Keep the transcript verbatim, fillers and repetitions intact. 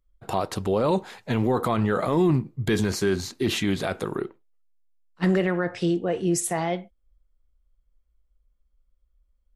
pot to boil and work on your own business's issues at the root. I'm going to repeat what you said.